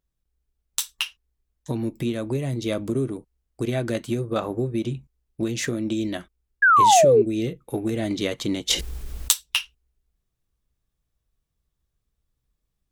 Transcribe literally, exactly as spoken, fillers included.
Omupiira gw'erangi ya bururu guri ahagati y'obubaho bubiri bw'enshondo ina ezishongwire obw'erangi ya kinekye.